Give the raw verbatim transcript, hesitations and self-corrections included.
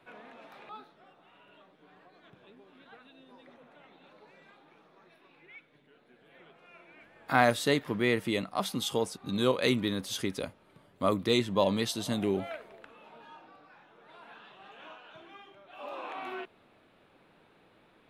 A F C probeerde via een afstandsschot de nul-een binnen te schieten, maar ook deze bal miste zijn doel.